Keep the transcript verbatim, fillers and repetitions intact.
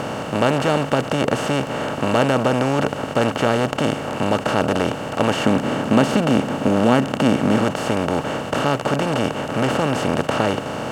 ꯃꯟꯖꯥꯝꯄꯥꯇꯤ ꯑꯁꯤ ꯃꯅꯕꯅꯣꯔ ꯄꯟꯆꯥꯌꯠꯀꯤ ꯃꯈꯥꯗ ꯂꯩ ꯑꯃꯁꯨꯡ ꯃꯁꯤꯒꯤ ꯋꯥꯔꯗꯀꯤ ꯃꯤꯍꯨꯠꯁꯤꯡꯕꯨ ꯊꯥ ꯈꯨꯗꯤꯡꯒꯤ ꯃꯤꯐꯝꯁꯤꯡꯗ ꯊꯥꯏ꯫